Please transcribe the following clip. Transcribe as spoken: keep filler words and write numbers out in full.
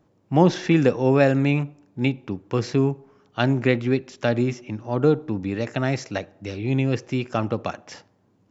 Most feel the overwhelming need to pursue undergraduate studies in order to be recognised like their university counterparts